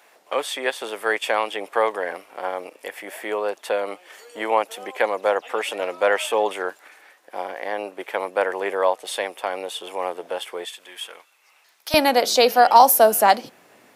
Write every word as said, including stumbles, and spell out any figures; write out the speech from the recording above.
O C S is a very challenging program. Um, if you feel that um, you want to become a better person and a better soldier uh, and become a better leader all at the same time, this is one of the best ways to do so. Candidate Schaefer also said